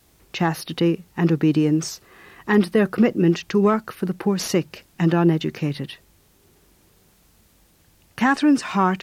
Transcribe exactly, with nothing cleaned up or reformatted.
chastity and obedience, and their commitment to work for the poor, sick and uneducated. Catherine's heart